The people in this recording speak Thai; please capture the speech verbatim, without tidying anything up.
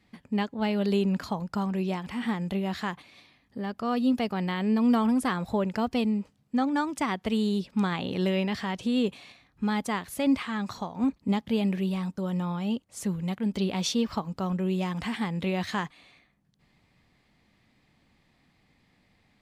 นักไวโอลินของกองดุริยางค์ทหารเรือค่ะแล้วก็ยิ่งไปกว่านั้นน้องๆทั้งสามคนก็เป็นน้องๆจ่าตรีใหม่เลยนะคะที่มาจากเส้นทางของนักเรียนดุริยางค์ตัวน้อยสู่นักดนตรีอาชีพของกองดุริยางค์ทหารเรือค่ะ